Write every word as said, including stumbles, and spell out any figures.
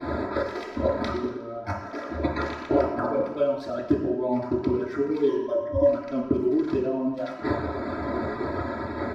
Après, on s'est arrêté pour voir un peu la chose, et maintenant on a fait un peu de route, et là on y a.